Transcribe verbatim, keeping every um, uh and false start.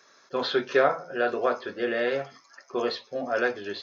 Dans ce cas, la droite d'Euler correspond à l'axe de Singer.